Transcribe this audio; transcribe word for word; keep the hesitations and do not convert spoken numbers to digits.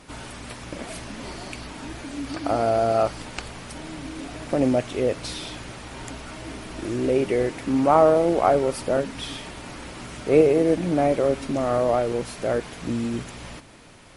Uh, pretty much it. Later tomorrow I will start, either tonight or tomorrow I will start the